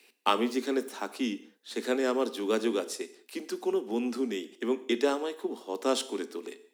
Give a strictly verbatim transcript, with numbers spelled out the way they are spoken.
আমি যেখানে থাকি সেখানে আমার যোগাযোগ আছে, কিন্তু কোনো বন্ধু নেই এবং এটা আমায় খুব হতাশ করে তোলে।